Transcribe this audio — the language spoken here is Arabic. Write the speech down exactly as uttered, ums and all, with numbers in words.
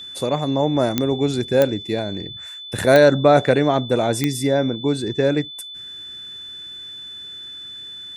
بصراحة ان هم يعملوا جزء تالت يعني. تخيل بقى كريم عبد العزيز يعمل جزء تالت.